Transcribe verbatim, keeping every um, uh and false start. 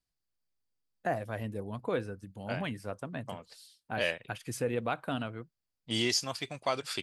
É, vai render alguma coisa, de bom ou É, ruim, exatamente. pronto. Acho, É, acho que seria bacana, viu? e esse não fica um quadro